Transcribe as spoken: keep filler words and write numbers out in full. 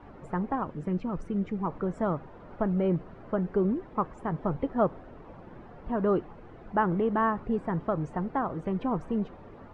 sáng tạo dành cho học sinh trung học cơ sở, phần mềm, phần cứng hoặc sản phẩm tích hợp. Theo đội, bảng D ba thi sản phẩm sáng tạo dành cho học sinh